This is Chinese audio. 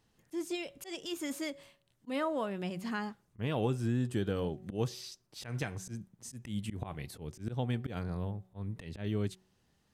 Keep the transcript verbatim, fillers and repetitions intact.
这是这个意思是没有我也没差。没有，我只是觉得我想讲是是第一句话没错，只是后面不想想说，哦，你等一下又会